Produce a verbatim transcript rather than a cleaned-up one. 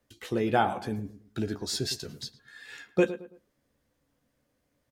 played out in political systems. But